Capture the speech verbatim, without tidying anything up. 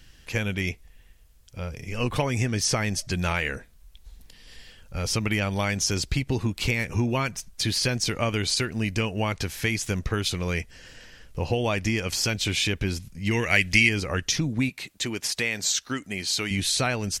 Kennedy, uh, calling him a science denier. Uh, somebody online says people who can't, who want to censor others certainly don't want to face them personally. The whole idea of censorship is your ideas are too weak to withstand scrutiny, so you silence